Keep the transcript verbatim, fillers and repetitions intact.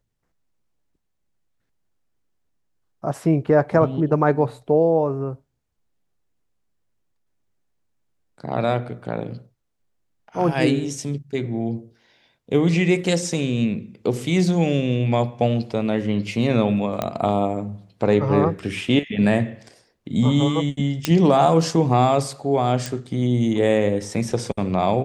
Assim, que é aquela comida mais Hum, gostosa. caraca, cara. Aí Onde. você me pegou. Eu diria que assim, eu fiz um- uma ponta na Argentina, uma para ir Aham, para o Chile, né? aham. E de lá o churrasco acho que é sensacional.